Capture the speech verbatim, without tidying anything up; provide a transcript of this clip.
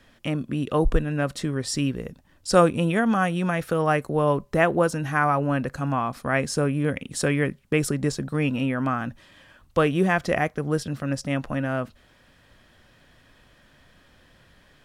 and be open enough to receive it. So in your mind, you might feel like, well, that wasn't how I wanted to come off, right? So you're so you're basically disagreeing in your mind. But you have to active listen from the standpoint of,